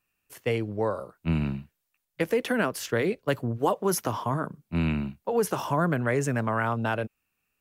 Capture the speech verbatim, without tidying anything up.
if they were. Mm. If they turn out straight, like what was the harm? Mm. What was the harm in raising them around that